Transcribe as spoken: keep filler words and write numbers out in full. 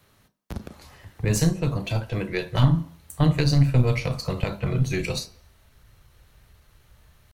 Wir sind für Kontakte mit Vietnam, und wir sind für Wirtschaftskontakte mit Südost.